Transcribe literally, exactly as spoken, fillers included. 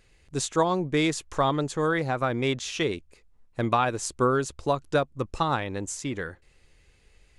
The strong base promontory have I made shake, and by the spurs plucked up the pine and cedar.